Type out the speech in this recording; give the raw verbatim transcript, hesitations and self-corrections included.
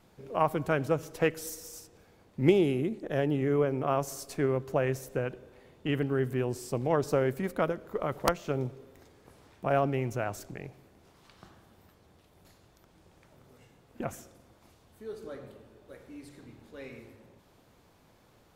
Oftentimes this takes me and you and us to a place that even reveals some more. So if you've got a, a question, by all means ask me. Yes? It feels like, like these could be played